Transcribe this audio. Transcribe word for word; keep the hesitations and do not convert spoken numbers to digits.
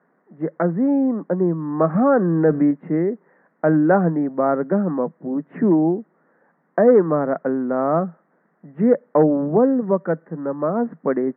જે અઝીમ અને મહાન નબી છે, અલ્લાહની બારગાહમાં પૂછ્યું, એ મારા અલ્લાહ, જે અવ્વલ વખત નમાઝ પડે